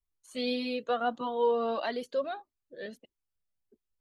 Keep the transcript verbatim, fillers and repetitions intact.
C'est par rapport au- à l'estomac? Euh,